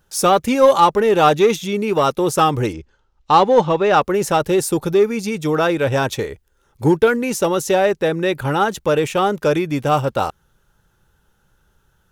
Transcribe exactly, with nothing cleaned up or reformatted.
સાથીઓ આપણે રાજેશજીની વાતો સાંભળી, આવો હવે આપણી સાથે સુખદેવીજી જોડાઈ રહ્યાં છે, ઘૂંટણની સમસ્યાએ તેમને ઘણાં જ પરેશાન કરી દીધા હતા.